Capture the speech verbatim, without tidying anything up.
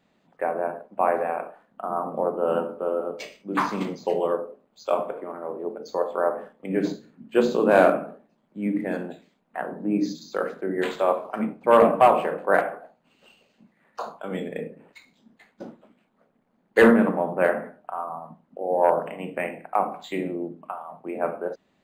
gotta buy that, um, or the the Lucene Solar stuff if you want to go the open source route. I mean, just just so that you can at least search through your stuff. I mean, throw it on file share, grab it. I mean, it, bare minimum there, um, or anything up to uh, we have this